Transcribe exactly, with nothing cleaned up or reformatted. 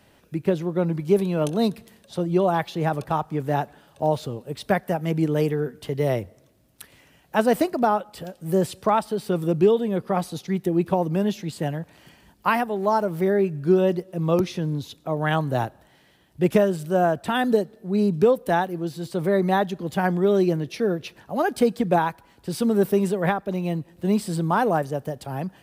because we're going to be giving you a link so that you'll actually have a copy of that also. Expect that maybe later today. As I think about this process of the building across the street that we call the Ministry Center, I have a lot of very good emotions around that. Because the time that we built that, it was just a very magical time really in the church. I want to take you back to some of the things that were happening in Denise's and my lives at that time.